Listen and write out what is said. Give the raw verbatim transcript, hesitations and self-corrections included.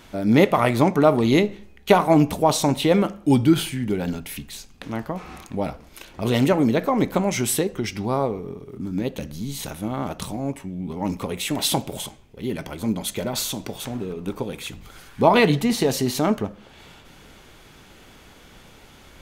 Mais par exemple, là, vous voyez, quarante-trois centièmes au-dessus de la note fixe. D'accord? Voilà. Alors vous allez me dire, oui, mais d'accord, mais comment je sais que je dois euh, me mettre à dix, à vingt, à trente, ou avoir une correction à cent pour cent? Vous voyez, là, par exemple, dans ce cas-là, cent pour cent de, de correction. Bon, en réalité, c'est assez simple.